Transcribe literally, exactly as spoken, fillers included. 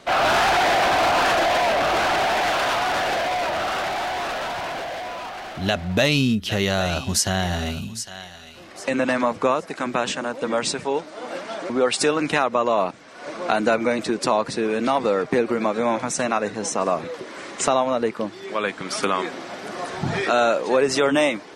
لبیک یا حسین. In the name of God, the compassionate, the merciful, we are still in Karbala, and I'm going to talk to another pilgrim of Imam Hussein alayhi salam. Assalamu alaikum. Wa alaikum salam. Uh, what is your name?